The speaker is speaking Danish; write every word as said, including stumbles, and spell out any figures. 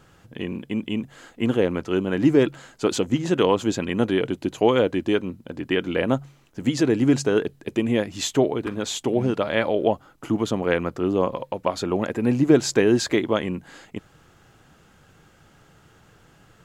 end, end, end, end Real Madrid. Men alligevel, så, så viser det også, hvis han ender der, og det, det tror jeg, at det er der, den, at det, er der, det lander, så viser det alligevel stadig, at, at den her historie, den her storhed, der er over klubber som Real Madrid og, og Barcelona, at den alligevel stadig skaber en, en